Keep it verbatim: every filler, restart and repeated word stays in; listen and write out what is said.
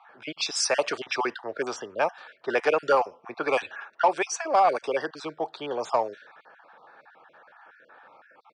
vinte e sete ou vinte e oito, uma coisa assim, né? Que ele é grandão, muito grande. Talvez, sei lá, ela queira reduzir um pouquinho, lançar um